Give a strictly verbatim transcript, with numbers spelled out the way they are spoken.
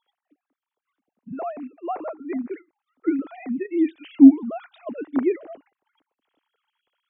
Nei in lange winter kundige in de earste sûndei hat it jier oan.